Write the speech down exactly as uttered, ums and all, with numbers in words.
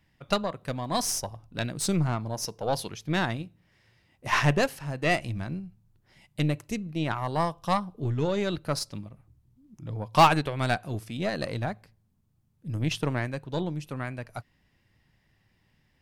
تعتبر كمنصة، لأن اسمها منصة تواصل اجتماعي، هدفها دائما إنك تبني علاقة ولويال كاستمر، اللي هو قاعدة عملاء أوفياء لإلك، إنهم يشتروا من عندك وضلوا يشتروا من عندك أكثر.